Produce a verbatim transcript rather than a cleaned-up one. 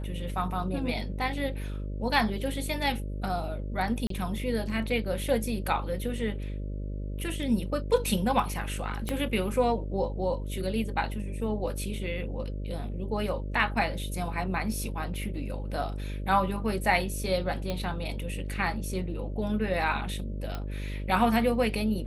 就是方方面面。嗯、但是我感觉就是现在呃软体程序的它这个设计搞的就是。就是你会不停的往下刷，就是比如说我我举个例子吧，就是说我其实我嗯如果有大块的时间，我还蛮喜欢去旅游的，然后我就会在一些软件上面就是看一些旅游攻略啊什么的，然后他就会给你